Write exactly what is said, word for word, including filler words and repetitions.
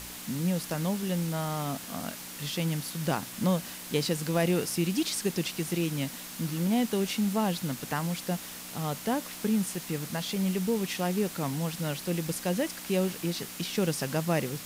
не установлено решением суда. Но я сейчас говорю с юридической точки зрения, но для меня это очень важно, потому что а, так, в принципе, в отношении любого человека можно что-либо сказать, как я уже я еще раз оговариваю,